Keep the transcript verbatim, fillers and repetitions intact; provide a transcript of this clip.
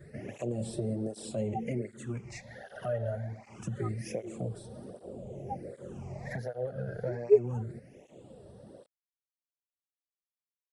and they're seeing the same image which I know to be so false. Because I, I, I won.